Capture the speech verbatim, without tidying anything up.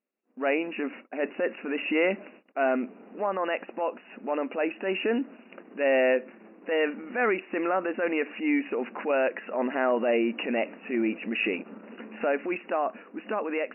range of headsets for this year. Um, one on Xbox, one on PlayStation. They're they're very similar. There's only a few sort of quirks on how they connect to each machine. So if we start, we start with the Xbox.